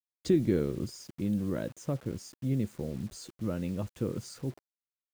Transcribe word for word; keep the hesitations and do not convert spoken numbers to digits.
Two girls in red soccer uniforms running after a soccer